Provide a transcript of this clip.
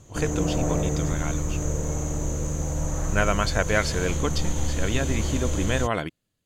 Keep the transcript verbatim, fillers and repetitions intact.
objetos y bonitos regalos. Nada más apearse del coche, se había dirigido primero a la